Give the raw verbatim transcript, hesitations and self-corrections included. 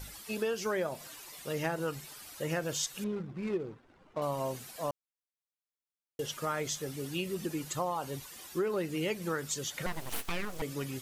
Team Israel, they had a they had a skewed view of, of Jesus Christ, and they needed to be taught. And really, the ignorance is kind of astounding when you